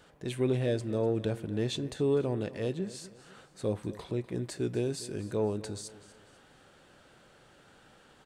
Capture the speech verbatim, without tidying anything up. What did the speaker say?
This really has no definition to it on the edges. So if we click into this and go into